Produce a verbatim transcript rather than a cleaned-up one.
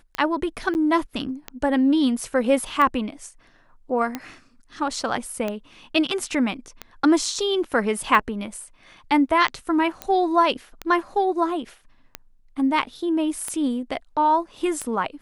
I will become nothing but a means for his happiness, or, how shall I say, an instrument, a machine for his happiness, and that for my whole life, my whole life, and that he may see that all his life